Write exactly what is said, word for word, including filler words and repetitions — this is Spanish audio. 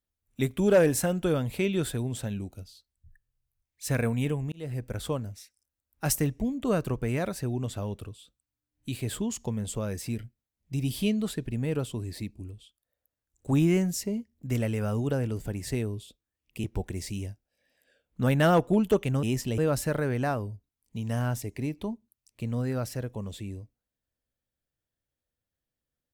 Lectura del Santo Evangelio según San Lucas. Se reunieron miles de personas, hasta el punto de atropellarse unos a otros. Y Jesús comenzó a decir, dirigiéndose primero a sus discípulos, «Cuídense de la levadura de los fariseos, qué hipocresía. No hay nada oculto que no es la deba ser revelado, ni nada secreto que no deba ser conocido».